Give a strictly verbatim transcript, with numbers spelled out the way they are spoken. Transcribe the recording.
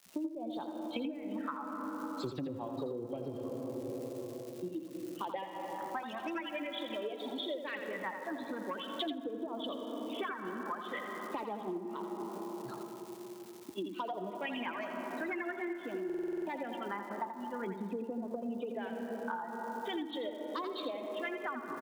朱先生，陈院你好。主持人好，各位观众好。嗯，好的，欢迎。另外一位呢是纽约城市大学的政治学博士、政治学教授夏明博士，夏教授您好。好。嗯，好的，我们欢迎两位。首先呢，我想请夏教授来回答第一个问题，就是说呢，关于这个呃政治安全专项组